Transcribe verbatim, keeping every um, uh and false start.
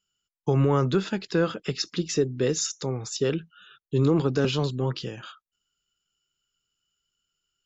Au moins deux facteurs expliquent cette baisse tendancielle du nombre d'agences bancaires.